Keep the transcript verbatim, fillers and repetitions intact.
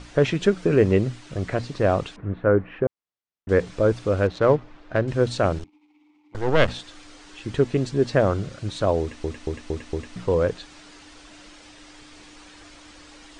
So she took the linen and cut it out and sewed shirts of it both for herself and her son. The rest she took into the town and sold for it.